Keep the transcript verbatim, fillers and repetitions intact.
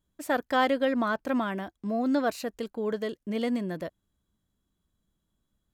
സർക്കാരുകൾ മാത്രമാണ് മൂന്ന് വർഷത്തിൽ കൂടുതൽ നിലനിന്നത്.